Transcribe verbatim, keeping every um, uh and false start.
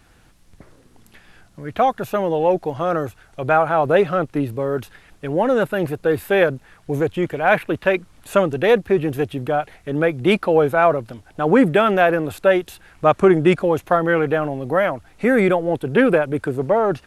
We talked to some of the local hunters about how they hunt these birds, and one of the things that they said was that you could actually take some of the dead pigeons that you've got and make decoys out of them. Now, we've done that in the States by putting decoys primarily down on the ground. Here you don't want to do that because the birds